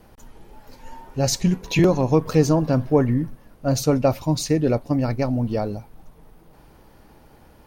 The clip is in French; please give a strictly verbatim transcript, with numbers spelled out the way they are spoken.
La sculpture représente un poilu, un soldat français de la Première Guerre mondiale.